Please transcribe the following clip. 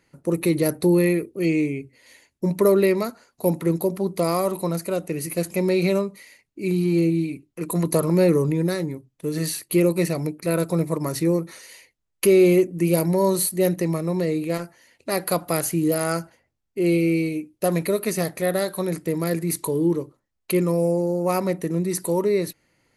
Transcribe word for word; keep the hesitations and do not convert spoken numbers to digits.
porque ya tuve eh, un problema, compré un computador con unas características que me dijeron y el computador no me duró ni un año. Entonces quiero que sea muy clara con la información, que digamos de antemano me diga la capacidad. Eh, también creo que sea clara con el tema del disco duro, que no va a meter un disco duro y después